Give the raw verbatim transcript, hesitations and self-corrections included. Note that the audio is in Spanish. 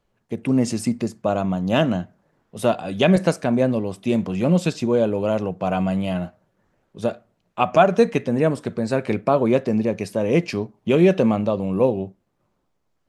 que tú necesites para mañana. O sea, ya me estás cambiando los tiempos. Yo no sé si voy a lograrlo para mañana. O sea, aparte que tendríamos que pensar que el pago ya tendría que estar hecho. Yo ya te he mandado un logo.